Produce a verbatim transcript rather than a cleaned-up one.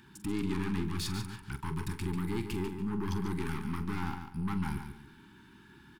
tĩĩri arĩa Naivasha na kwambata kĩrĩma gĩkĩ mũndũ ahũthagĩra mathaa mana.